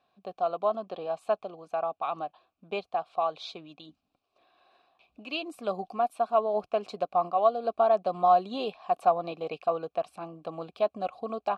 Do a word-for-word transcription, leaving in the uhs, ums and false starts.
د طالبانو د ریاست الوزرا په امر بیرته فعال شوي دي. ګرینز له حکومت څخه وغوښتل چې د پانګوالو لپاره د مالیې هڅونې لرې کولو ترڅنګ د ملکیت نرخونو ته